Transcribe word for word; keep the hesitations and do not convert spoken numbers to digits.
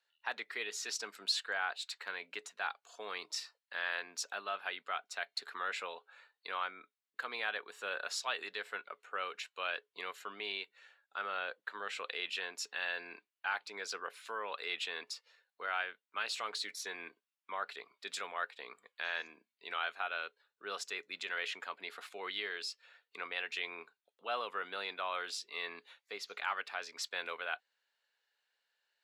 had to create a system from scratch to kind of get to that point. And I love how you brought tech to commercial. You know, I'm coming at it with a, a slightly different approach, but, you know, for me, I'm a commercial agent and acting as a referral agent where I my strong suit's in marketing, digital marketing. And, you know, I've had a real estate lead generation company for four years, you know, managing well over a million dollars in Facebook advertising spend over that.